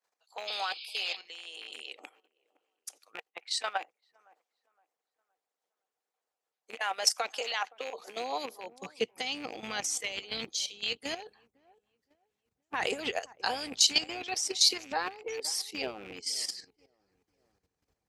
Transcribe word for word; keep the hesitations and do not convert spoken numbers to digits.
Com aquele como é que chama? Não, mas com aquele ator novo, porque tem uma série antiga. Ah, eu já a antiga eu já assisti vários filmes.